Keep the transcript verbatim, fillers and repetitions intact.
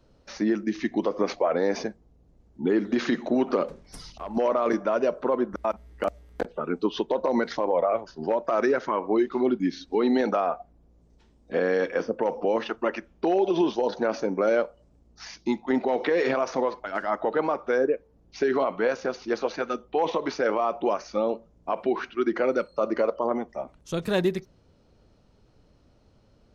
ele dificulta a transparência, ele dificulta a moralidade e a probidade. Então, eu sou totalmente favorável, votarei a favor e, como eu lhe disse, vou emendar é, essa proposta para que todos os votos na Assembleia, em, em qualquer em relação a, a qualquer matéria, sejam abertos e a sociedade possa observar a atuação, a postura de cada deputado, de cada parlamentar. O senhor acredita que